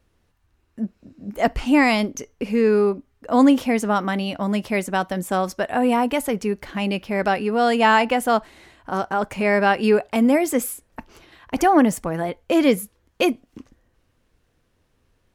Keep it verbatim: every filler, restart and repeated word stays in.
a parent who only cares about money, only cares about themselves, but, oh yeah, I guess I do kind of care about you. Well, yeah, I guess I'll, I'll, I'll care about you. And there's this, I don't want to spoil it. It is, it,